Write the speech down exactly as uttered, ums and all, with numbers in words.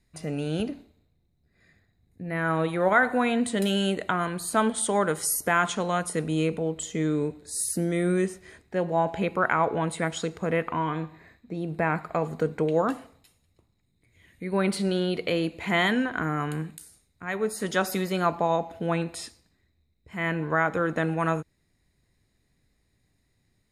to need. Now you are going to need um, some sort of spatula to be able to smooth the wallpaper out once you actually put it on the back of the door. You're going to need a pen. Um, I would suggest using a ballpoint pen rather than one of